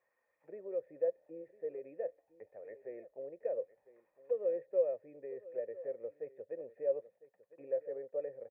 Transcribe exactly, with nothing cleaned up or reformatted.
rigurosidad y celeridad, establece el comunicado. Todo esto a fin de esclarecer los hechos denunciados y las eventuales